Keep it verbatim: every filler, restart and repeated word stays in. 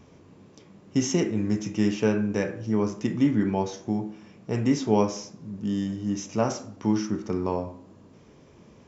he said in mitigation that he was deeply remorseful and this was be his last brush with the law